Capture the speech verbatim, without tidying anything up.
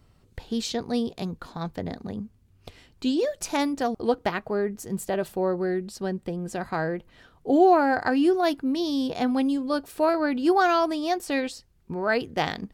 patiently and confidently. Do you tend to look backwards instead of forwards when things are hard? Or are you like me, and when you look forward, you want all the answers right then?